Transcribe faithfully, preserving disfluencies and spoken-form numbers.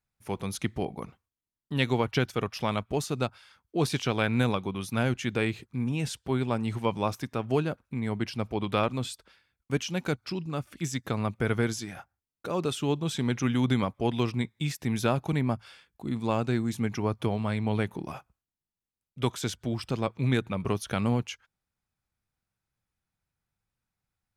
fotonski pogon. Njegova četveročlana posada osjećala je nelagodu znajući da ih nije spojila njihova vlastita volja ni obična podudarnost, već neka čudna fizikalna perverzija, kao da su odnosi među ljudima podložni istim zakonima koji vladaju između atoma i molekula. Dok se spuštala umjetna brodska noć,